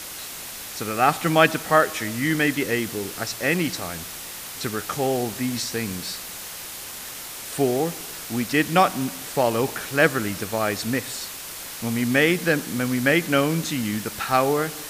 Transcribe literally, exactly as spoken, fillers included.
so that after my departure you may be able at any time to recall these things. For we did not follow cleverly devised myths when we made them when we made known to you the power